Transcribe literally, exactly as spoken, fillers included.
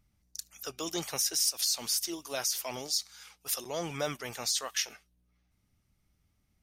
The building consists of some steel glass funnels with a long membrane construction.